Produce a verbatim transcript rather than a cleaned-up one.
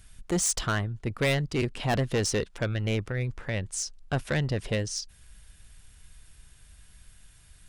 This time the Grand Duke had a visit from a neighboring prince, a friend of his.